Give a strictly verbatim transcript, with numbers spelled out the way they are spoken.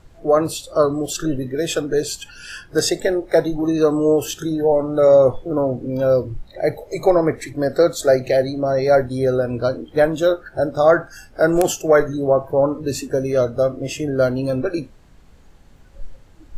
ones are mostly regression based. The second categories are mostly on uh, you know uh, econometric methods like ARIMA, A R D L and Ganger. And third and most widely worked on basically are the machine learning and the deep